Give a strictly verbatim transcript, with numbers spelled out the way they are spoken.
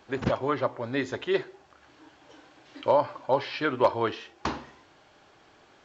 Desse arroz japonês aqui. Ó, ó o cheiro do arroz.